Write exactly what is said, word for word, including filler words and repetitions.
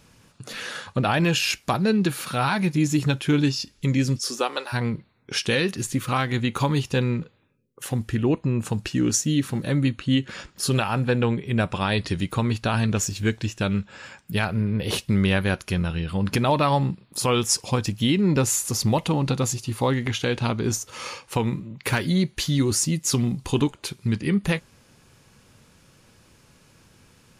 Und eine spannende Frage, die sich natürlich in diesem Zusammenhang stellt, ist die Frage, wie komme ich denn vom Piloten, vom P O C, vom M V P zu einer Anwendung in der Breite? Wie komme ich dahin, dass ich wirklich dann ja einen echten Mehrwert generiere? Und genau darum soll es heute gehen. Das, das Motto, unter das ich die Folge gestellt habe, ist vom K I-P O C zum Produkt mit Impact.